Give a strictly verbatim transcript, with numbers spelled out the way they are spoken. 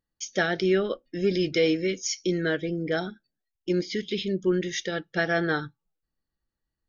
Estadio Willie Davids in Maringá im südlichen Bundesstaat Paraná.